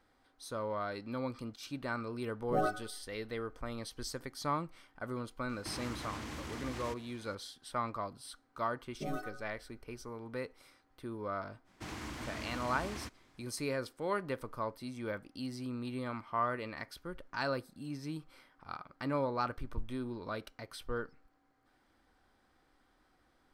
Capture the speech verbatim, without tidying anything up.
So uh, no one can cheat down the leaderboards and just say they were playing a specific song. Everyone's playing the same song. But we're going to go use a song called Scar Tissue because that actually takes a little bit to, uh, to analyze. You can see it has four difficulties. You have easy, medium, hard, and expert. I like easy. Uh, I know a lot of people do like expert.